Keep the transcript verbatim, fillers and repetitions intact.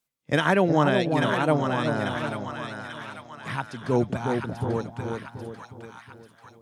And I don't want to, you know, I don't want to, you know, I don't want to have to go back and forth.